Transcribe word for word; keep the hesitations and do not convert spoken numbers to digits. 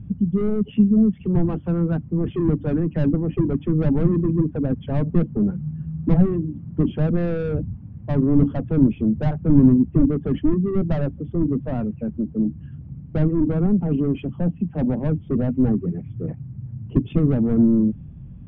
دیگه چیزی نیست که ما مثلا رفته باشیم مطالعه کرده باشیم با چه زبانی بگیم تا بچه ها بخونن. ما دچار آزمون و خطا میشیم. ده تا می‌نویسیم، دو تاش میگیره، بر اساس اون دو تا حرکت میکنیم. در این دوران پژوهش خاصی تا به حال صورت نگرفته که چه زبانی